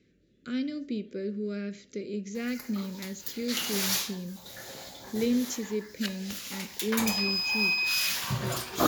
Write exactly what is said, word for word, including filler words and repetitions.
I know people who have the exact name as Q Shin Kim, Lin Chiziping, and Lim Ji Teep.